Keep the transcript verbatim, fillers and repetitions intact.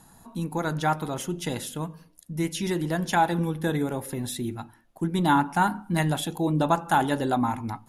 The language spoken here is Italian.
incoraggiato dal successo, decise di lanciare un'ulteriore offensiva, culminata nella seconda battaglia della Marna.